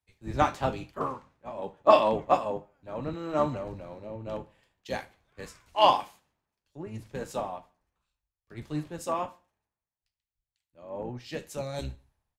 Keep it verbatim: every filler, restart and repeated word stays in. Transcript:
He's not Tubby. Uh-oh, uh-oh, uh-oh. No, no, no, no, no, no, no, no. Jack, piss off. Please piss off. Pretty please piss off? No shit, son.